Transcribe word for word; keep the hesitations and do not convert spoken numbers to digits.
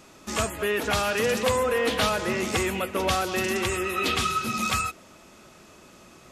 सब बेचारे गोरे काले ये मतवाले।